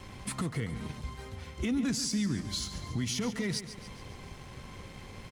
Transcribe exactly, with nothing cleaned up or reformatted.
Cooking. In this series, we showcase